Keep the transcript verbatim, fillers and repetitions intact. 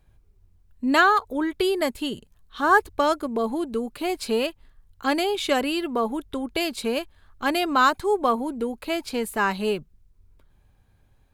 ના ઊલટી નથી, હાથ પગ બહુ દુખે છે અને શરીર બહુ તૂટે છે અને માથું બહુ દુખે છે સાહેબ.